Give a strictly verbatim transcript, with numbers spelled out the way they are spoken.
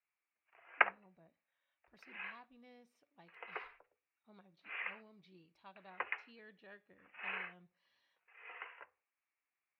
you know, but Pursuit of Happiness, like, oh my, O M G, talk about tear jerker. Um,